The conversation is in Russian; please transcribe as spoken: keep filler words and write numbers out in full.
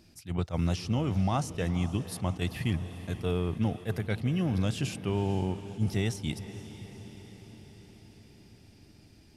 либо там ночной, в маске они идут смотреть фильм. Это, ну, это как минимум значит, что интерес есть.